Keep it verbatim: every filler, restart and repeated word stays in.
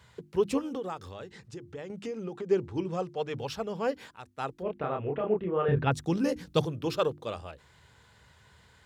প্রচণ্ড রাগ হয় যে ব্যাংকের লোকেদের ভুলভাল পদে বসানো হয় আর তারপর তারা মোটামুটি মানের কাজ করলে তখন দোষারোপ করা হয়।